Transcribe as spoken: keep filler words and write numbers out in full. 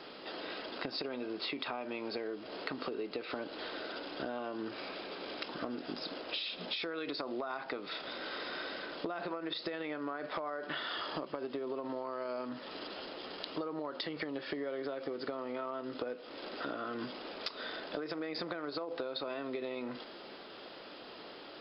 considering that the two timings are completely different. Um, um, surely just a lack of lack of understanding on my part. I'll probably do a little more um, a little more tinkering to figure out exactly what's going on, but um, at least I'm getting some kind of result though, so I am getting